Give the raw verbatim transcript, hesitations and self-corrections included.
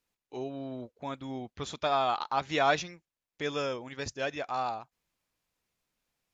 ou quando o professor está a viagem pela universidade a